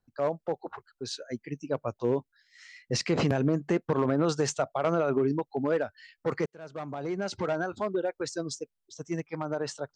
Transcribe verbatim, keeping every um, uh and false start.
complicado un poco porque pues hay crítica para todo, es que finalmente por lo menos destaparon el algoritmo como era, porque tras bambalinas por ahí al fondo era cuestión, usted, usted tiene que mandar extractos